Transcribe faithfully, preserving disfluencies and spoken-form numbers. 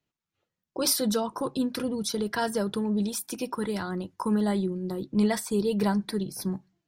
Questo gioco introduce le case automobilistiche coreane, come la Hyundai, nella serie Gran Turismo.